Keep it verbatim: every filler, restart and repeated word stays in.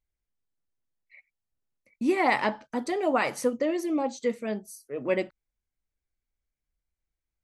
Yeah, I, I don't know why. So there isn't much difference when it